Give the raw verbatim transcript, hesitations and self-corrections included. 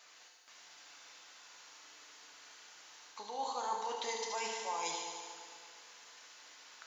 Плохо работает Wi-Fi.